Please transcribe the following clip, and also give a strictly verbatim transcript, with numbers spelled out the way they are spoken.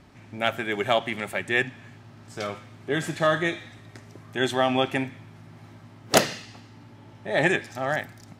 Not that it would help even if I did. So there's the target. There's where I'm looking. Yeah, I hit it. All right.